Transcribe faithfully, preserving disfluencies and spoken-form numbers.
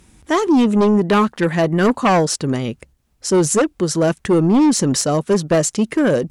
That evening the doctor had no calls to make, so Zip was left to amuse himself as best he could.